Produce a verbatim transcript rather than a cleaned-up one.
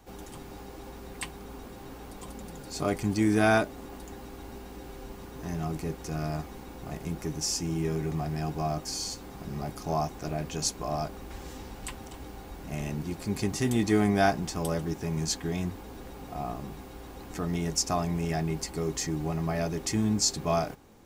So I can do that, and I'll get uh, my Ink of the C E O to my mailbox and my cloth that I just bought. And you can continue doing that until everything is green. Um, for me, it's telling me I need to go to one of my other tunes to buy